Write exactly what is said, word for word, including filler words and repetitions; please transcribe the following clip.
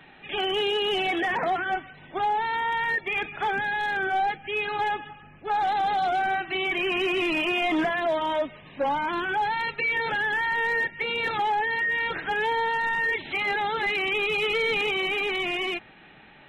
قيل والصادقات والصابرين والصابرات والخاشعين